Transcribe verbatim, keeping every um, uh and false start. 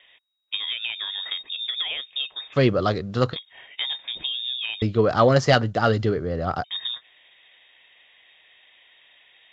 Free, but like look at they go. I want to see how they how they do it really. I,